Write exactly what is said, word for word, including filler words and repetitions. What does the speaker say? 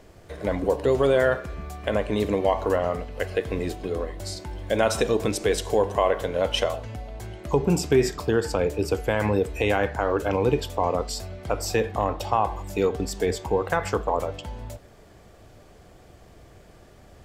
And I'm warped over there, and I can even walk around by clicking these blue rings. And that's the OpenSpace core product in a nutshell. OpenSpace ClearSight is a family of A I-powered analytics products that sit on top of the OpenSpace core capture product.